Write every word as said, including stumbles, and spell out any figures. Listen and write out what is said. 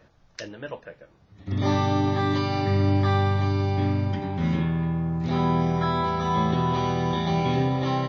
and the middle pickup.